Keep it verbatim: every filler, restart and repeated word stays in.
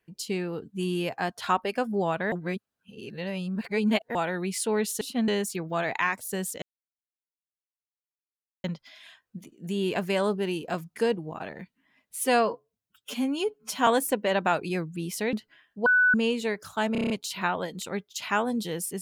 to the uh, topic of water. Where you know, you net water resources, your water access, and the, the availability of good water. So, can you tell us a bit about your research? What major climate challenge or challenges is